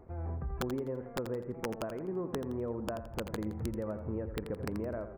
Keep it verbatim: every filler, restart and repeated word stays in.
Уверен, что за эти полторы минуты мне удастся привести для вас несколько примеров